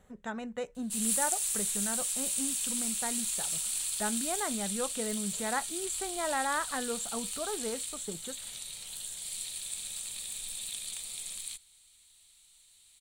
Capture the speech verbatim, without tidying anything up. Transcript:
físicamente intimidado, presionado e instrumentalizado. También añadió que denunciará y señalará a los autores de estos hechos